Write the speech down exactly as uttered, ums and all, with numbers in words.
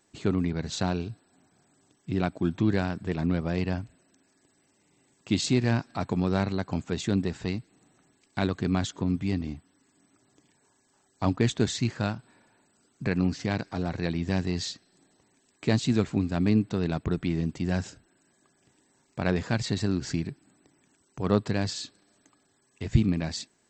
religión universal y de la cultura de la nueva era, quisiera acomodar la confesión de fe a lo que más conviene, aunque esto exija renunciar a las realidades que han sido el fundamento de la propia identidad, para dejarse seducir por otras efímeras